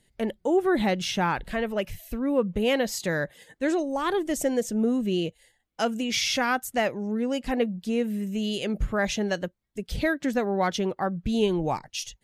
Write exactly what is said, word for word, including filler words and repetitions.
an overhead shot, kind of like through a banister. There's a lot of this in this movie, of these shots that really kind of give the impression that the, the characters that we're watching are being watched.